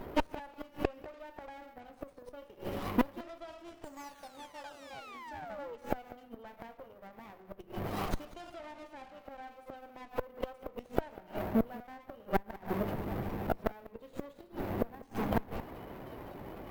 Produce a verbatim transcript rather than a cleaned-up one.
મુલાકાતો લેવામાં આવી હતી.